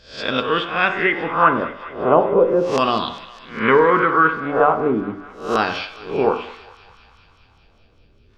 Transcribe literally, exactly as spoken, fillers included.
in the first class of California. And I'll put this one on. neurodiversity dot me slash course.